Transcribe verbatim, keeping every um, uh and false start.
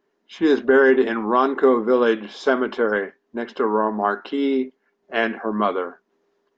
She is buried in Ronco Village Cemetery next to Remarque and her mother.